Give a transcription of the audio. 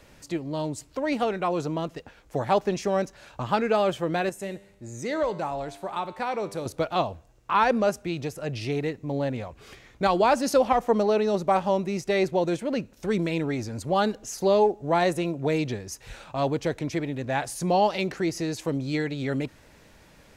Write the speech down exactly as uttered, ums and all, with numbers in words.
Student loans, three hundred dollars a month for health insurance, one hundred dollars for medicine, zero dollars for avocado toast. But oh, I must be just a jaded millennial. Now, why is it so hard for millennials to buy a home these days? Well, there's really three main reasons. One, slow rising wages, uh, which are contributing to that. Small increases from year to year. Make